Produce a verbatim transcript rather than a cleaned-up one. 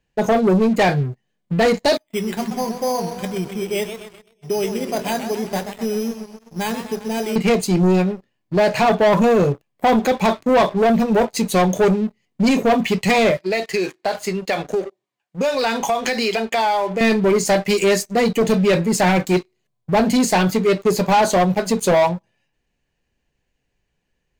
นครหลวงเวียงจันทน์ได้ตัดสินคำฟ้องฟ้องคดี พี เอส โดยมีประธานบริษัทคือนางสุนารีเทพศรีเมืองและเท่าปอเฮอพร้อมกับพรรคพวกรวมทั้งหมดสิบสองคนมีความผิดแท้และถูกตัดสินจำคุกเบื้องหลังของคดีดังกล่าวแม่นบริษัท พี เอส ได้จดทะเบียนวิสาหกิจวันที่สามสิบเอ็ดพฤษภาคมสองพันสิบสอง